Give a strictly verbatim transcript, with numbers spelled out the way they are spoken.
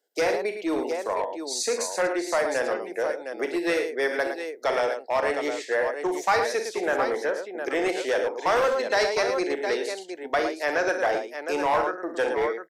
can be tuned can from be tuned six thirty-five nanometer, which is a wavelength color orangish red, to five sixty nanometer greenish yellow. However, the dye can be replaced by another dye in order to generate